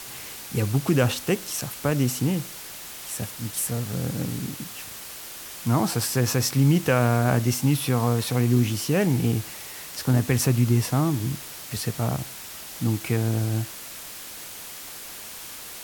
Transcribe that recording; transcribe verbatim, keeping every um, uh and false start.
Il y a beaucoup d'architectes qui ne savent pas dessiner. Qui savent, qui savent, euh, non, ça, ça, ça se limite à, à dessiner sur, sur les logiciels, mais est-ce qu'on appelle ça du dessin? Je ne sais pas. Donc... Euh,